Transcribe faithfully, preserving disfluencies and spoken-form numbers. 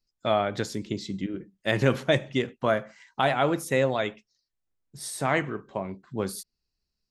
uh, just in case you do end up playing it. But I, I would say like Cyberpunk was